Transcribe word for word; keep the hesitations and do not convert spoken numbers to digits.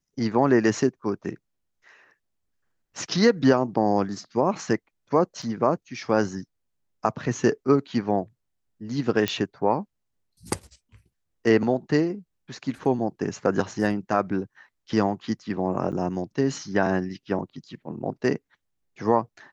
ils vont les laisser de côté. Ce qui est bien dans l'histoire, c'est que toi, tu y vas, tu choisis. Après, c'est eux qui vont livrer chez toi et monter tout ce qu'il faut monter. C'est-à-dire, s'il y a une table qui est en kit, ils vont la, la monter. S'il y a un lit qui est en kit, ils vont le monter. Tu vois?